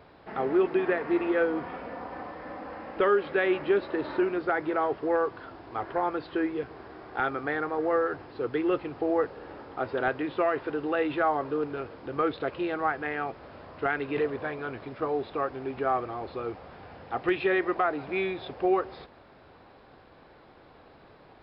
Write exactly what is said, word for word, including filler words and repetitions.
I will do that video Thursday just as soon as I get off work. My promise to you, I'm a man of my word, so be looking for it. I said, I do sorry for the delays, y'all. I'm doing the, the most I can right now, trying to get everything under control, starting a new job, and also I appreciate everybody's views, supports.